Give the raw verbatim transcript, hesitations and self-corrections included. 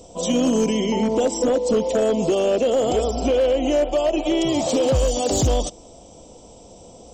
جوری دستاتو کم دارم مثل یه برگی که از شاخ